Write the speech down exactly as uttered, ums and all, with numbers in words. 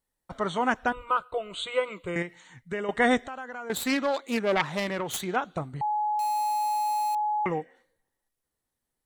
Las personas están más conscientes de lo que es estar agradecido y de la generosidad también.